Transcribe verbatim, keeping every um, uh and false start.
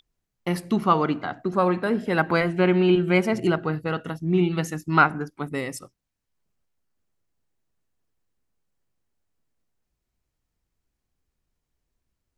Es tu favorita. Tu favorita dije, la puedes ver mil veces y la puedes ver otras mil veces más después de eso.